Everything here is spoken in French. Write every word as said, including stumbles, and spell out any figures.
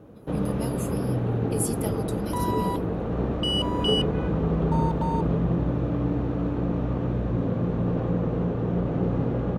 Une mère au foyer hésite à retourner travailler.